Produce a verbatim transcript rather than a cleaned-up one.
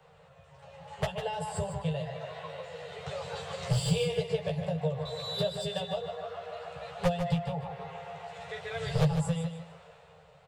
पहला शॉट केलाय, ये देखिए बेहतर गोल, जर्सी नंबर बाईस। यहाँ से